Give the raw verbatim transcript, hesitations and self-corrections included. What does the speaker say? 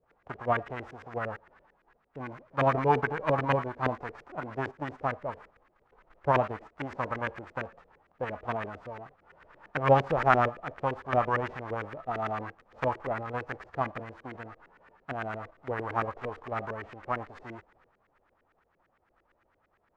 to provide cases where in the automotive, automotive context and this, these types of projects, these are the methods that they apply and so on. And we also have a close collaboration with um, software analytics company in Sweden, uh, where we have a close collaboration trying to see